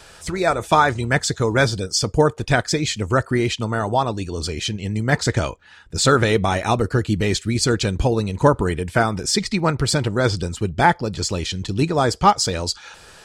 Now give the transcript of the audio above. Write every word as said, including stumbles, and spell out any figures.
Three out of five New Mexico residents support the taxation of recreational marijuana legalization in New Mexico. The survey by Albuquerque-based Research and Polling Incorporated found that sixty-one percent of residents would back legislation to legalize pot sales,